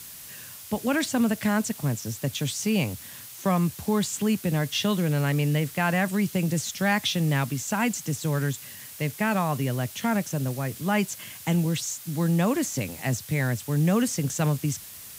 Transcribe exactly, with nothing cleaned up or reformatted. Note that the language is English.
But what are some of the consequences that you're seeing from poor sleep in our children? And I mean, they've got everything, distraction now besides disorders. They've got all the electronics and the white lights. And we're we're noticing as parents, we're noticing some of these